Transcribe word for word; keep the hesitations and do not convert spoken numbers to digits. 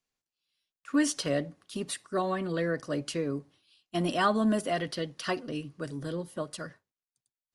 Twisted keeps growing lyrically too, and the album is edited tightly with little filter.